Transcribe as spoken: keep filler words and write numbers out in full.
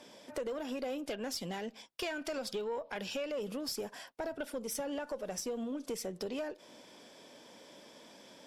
de una gira internacional que antes los llevó a Argelia y Rusia para profundizar la cooperación multisectorial.